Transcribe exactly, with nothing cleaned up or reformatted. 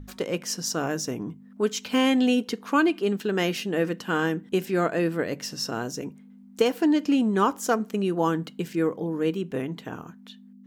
after exercising, which can lead to chronic inflammation over time if you're over-exercising. Definitely not something you want if you're already burnt out.